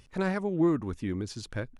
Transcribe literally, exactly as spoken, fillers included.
Can I have a word with you, Missus Pett?